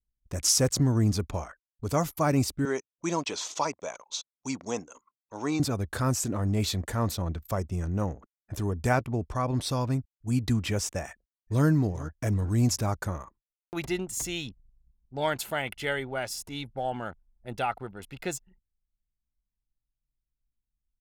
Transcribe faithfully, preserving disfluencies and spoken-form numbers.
that sets Marines apart. With our fighting spirit, we don't just fight battles, we win them. Marines are the constant our nation counts on to fight the unknown. And through adaptable problem solving, we do just that. Learn more at marines dot com. We didn't see Lawrence Frank, Jerry West, Steve Ballmer, and Doc Rivers because